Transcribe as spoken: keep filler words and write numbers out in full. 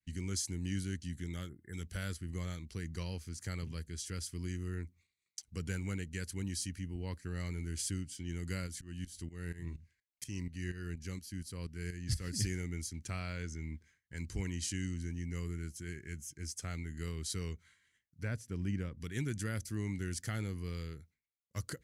you can listen to music. You can, in the past, we've gone out and played golf. It's kind of like a stress reliever. But then when it gets, when you see people walking around in their suits and, you know, guys who are used to wearing team gear and jumpsuits all day, you start seeing them in some ties and, and pointy shoes, and you know that it's, it's, it's time to go. So that's the lead up. But in the draft room, there's kind of a, a